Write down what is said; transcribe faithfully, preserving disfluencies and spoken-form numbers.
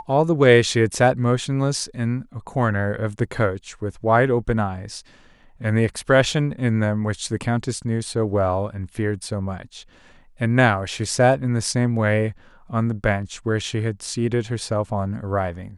All the way she had sat motionless in a corner of the coach with wide-open eyes, and the expression in them which the Countess knew so well and feared so much. And now she sat in the same way on the bench where she had seated herself on arriving.